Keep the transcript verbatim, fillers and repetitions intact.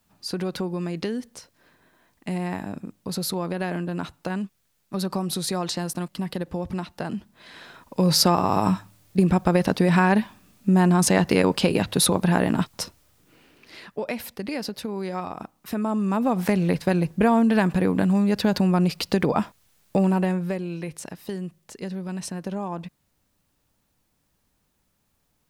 Så då tog hon mig dit. Eh, och så sov jag där under natten. Och så kom socialtjänsten och knackade på på natten. Och sa, din pappa vet att du är här. Men han säger att det är okej att du sover här i natt. Och efter det så tror jag, för mamma var väldigt, väldigt bra under den perioden. Hon, jag tror att hon var nykter då. Och hon hade en väldigt så här, fint, jag tror det var nästan ett rad.